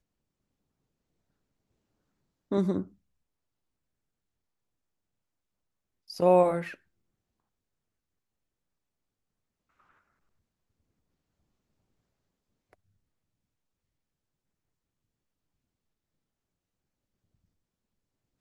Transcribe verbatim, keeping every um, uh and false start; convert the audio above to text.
Hı hı. Zor.